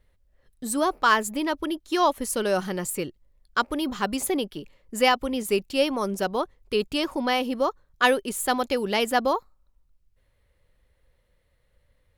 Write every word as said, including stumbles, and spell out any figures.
যোৱা পাঁচ দিন আপুনি কিয় অফিচলৈ অহা নাছিল? আপুনি ভাবিছে নেকি যে আপুনি যেতিয়াই মন যাব তেতিয়াই সোমাই আহিব আৰু ইচ্ছামতে ওলাই যাব?